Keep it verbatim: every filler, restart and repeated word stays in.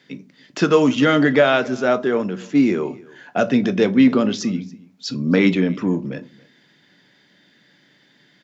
to those younger guys that's out there on the field, I think that, that we're going to see some major improvement.